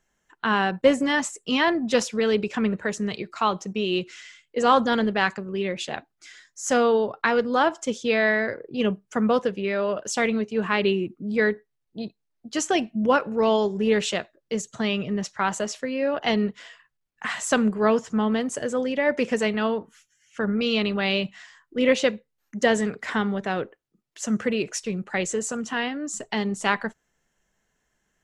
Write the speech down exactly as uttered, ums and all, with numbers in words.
uh, business and just really becoming the person that you're called to be is all done on the back of leadership. So I would love to hear, you know, from both of you, starting with you, Heidi, your just like what role leadership is playing in this process for you and some growth moments as a leader, because I know for me anyway, leadership doesn't come without some pretty extreme prices sometimes and sacrifice